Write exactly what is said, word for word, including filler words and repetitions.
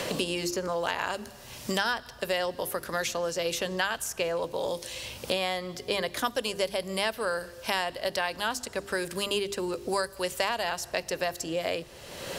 to be used in the lab, not available for commercialization, not scalable, and in a company that had never had a diagnostic approved, we needed to work with that aspect of F D A.